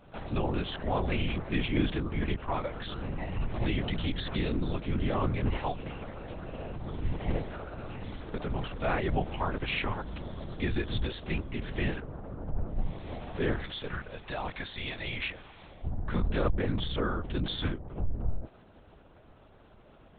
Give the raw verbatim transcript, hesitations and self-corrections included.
known as Squalene, is used in beauty products, believed to keep skin looking young and healthy. But the most valuable part of a shark is its distinctive fin. They're considered a delicacy in Asia, cooked up and served in soup.